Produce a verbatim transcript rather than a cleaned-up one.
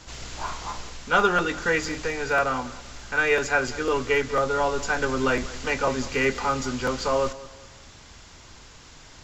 Another really crazy thing is that um, I know he always had his good little gay brother all the time that would like make all these gay puns and jokes all the time.